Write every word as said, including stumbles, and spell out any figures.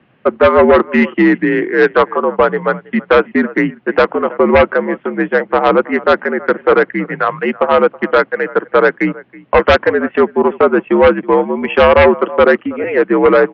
دغه ورپېښې د ټاکنو باندې منفي تاثیر کوي. د ټاکنو خپلواک کمیسیون د جنګ په حالت کې ټاکنې ترسره کوي، د نامنۍ په حالت کې ټاکنې ترسره کوي او ټاکنې د یو پروسه ده چې یوازې په عمومي شعراو ترسره کېږي یا د ولایت